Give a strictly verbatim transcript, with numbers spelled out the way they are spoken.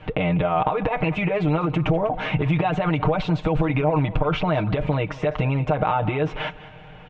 And uh, I'll be back in a few days with another tutorial. If you guys have any questions, feel free to get hold of me personally. I'm definitely accepting any type of ideas.